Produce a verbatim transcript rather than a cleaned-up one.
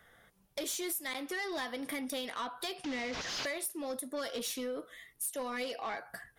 Issues nine through eleven contain Optic Nerve's first multiple-issue story arc.